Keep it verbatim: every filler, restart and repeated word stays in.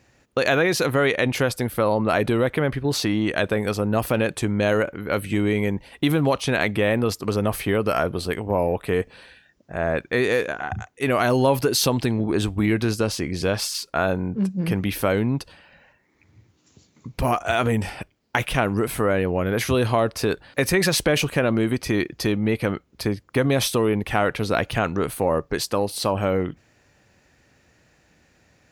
like I think it's a very interesting film that I do recommend people see. I think there's enough in it to merit a viewing, and even watching it again, there was enough here that I was like, wow, okay. Uh, it, it, you know, I love that something as weird as this exists and mm-hmm. can be found. But I mean, I can't root for anyone, and it's really hard to. It takes a special kind of movie to to make a to give me a story and characters that I can't root for, but still somehow